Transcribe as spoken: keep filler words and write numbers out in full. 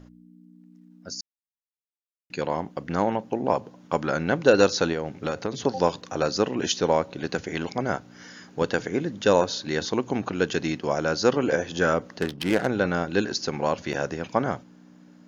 الكرام أبناؤنا الطلاب، قبل أن نبدأ درس اليوم لا تنسوا الضغط على زر الاشتراك لتفعيل القناة وتفعيل الجرس ليصلكم كل جديد، وعلى زر الإعجاب تشجيعا لنا للاستمرار في هذه القناة.